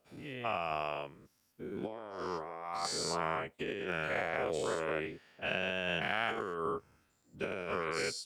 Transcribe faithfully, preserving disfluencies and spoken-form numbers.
Yeah. Um, more rocket, and after this